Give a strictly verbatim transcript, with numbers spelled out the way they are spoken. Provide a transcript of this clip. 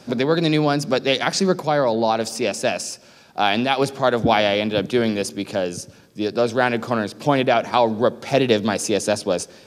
But they work in the new ones, but they actually require a lot of C S S. Uh, and that was part of why I ended up doing this, because the, those rounded corners pointed out how repetitive my C S S was.